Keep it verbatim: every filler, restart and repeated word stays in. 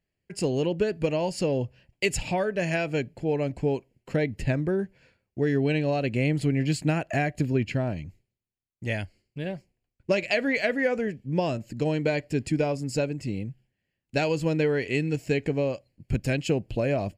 a little bit, but also it's hard to have a quote unquote Craig Timber where you're winning a lot of games when you're just not actively trying. Yeah. Yeah. Like every every other month going back to two thousand seventeen, that was when they were in the thick of a potential playoff